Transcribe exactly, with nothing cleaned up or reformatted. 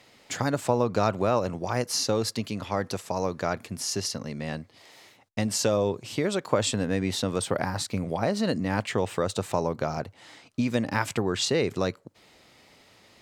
trying to follow God well and why it's so stinking hard to follow God consistently, man. And so here's a question that maybe some of us were asking. Why isn't it natural for us to follow God even after we're saved? Like,